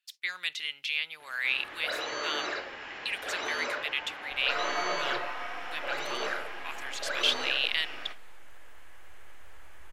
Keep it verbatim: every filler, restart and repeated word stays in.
experimented in January with, um, you know, because I'm very committed to reading um, women of color authors especially, and